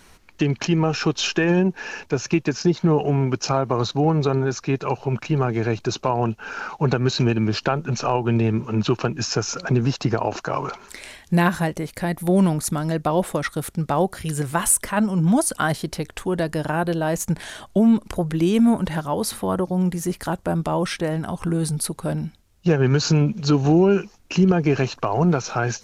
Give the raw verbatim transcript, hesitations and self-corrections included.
dem Klimaschutz stellen. Das geht jetzt nicht nur um bezahlbares Wohnen, sondern es geht auch um klimagerechtes Bauen. Und da müssen wir den Bestand ins Auge nehmen. Insofern ist das eine wichtige Aufgabe. Nachhaltigkeit, Wohnungsmangel, Bauvorschriften, Baukrise. Was kann und muss Architektur da gerade leisten, um Probleme und Herausforderungen, die sich gerade beim Bau stellen, auch lösen zu können? Ja, wir müssen sowohl klimagerecht bauen, das heißt